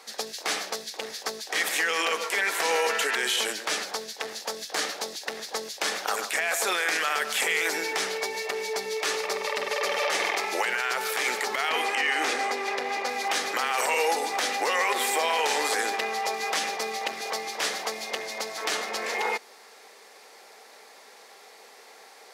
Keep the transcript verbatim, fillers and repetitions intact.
If you're looking for tradition, I'm castling my king. When I think about you, my whole world falls in.